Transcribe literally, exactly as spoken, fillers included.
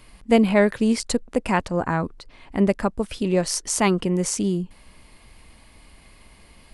Then Heracles took the cattle out, and the cup of Helios sank in the sea.